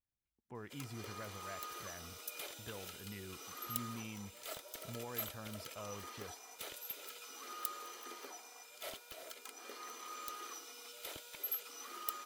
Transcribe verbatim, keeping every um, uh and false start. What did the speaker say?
or easier to resurrect than build anew? Do you mean more in terms of just